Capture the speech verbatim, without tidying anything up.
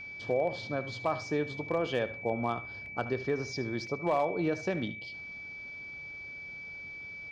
esforços, né, dos parceiros do projeto, como a, a Defesa Civil Estadual e a CEMIG.